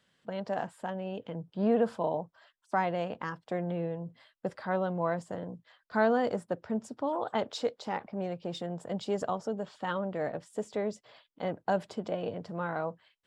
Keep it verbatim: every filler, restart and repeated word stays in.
Atlanta, a sunny and beautiful Friday afternoon with Carla Morrison. Carla is the principal at Chit Chat Communications, and she is also the founder of Sisters of Today and Tomorrow,